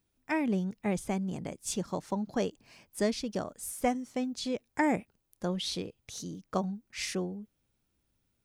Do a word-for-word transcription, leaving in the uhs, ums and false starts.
二零二三年的气候峰会则是有三分之二都是提供书。